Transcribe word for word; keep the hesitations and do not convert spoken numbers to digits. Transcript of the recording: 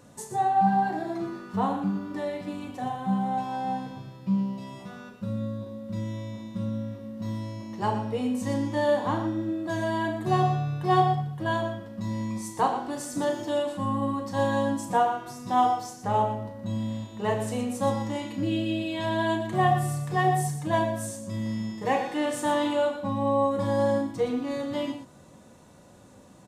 snaren van de gitaar. Klap eens in de handen, klap, klap, klap. Stap eens met de voeten, stap, stap, stap. Klets eens op de knieën, klets, klets, klets. Trek eens aan je oren, tingeling.